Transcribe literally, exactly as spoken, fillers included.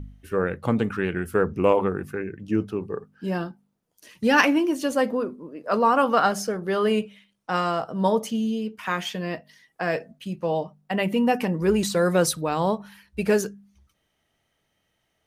if you're a content creator, if you're a blogger, if you're a YouTuber. Yeah. Yeah, I think it's just like we, we, a lot of us are really uh, multi-passionate uh, people. And I think that can really serve us well, because